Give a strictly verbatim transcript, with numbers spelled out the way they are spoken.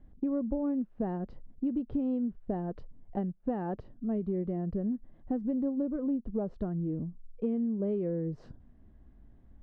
You were born fat, you became fat, and fat, my dear Danton, has been deliberately thrust on you, in layers.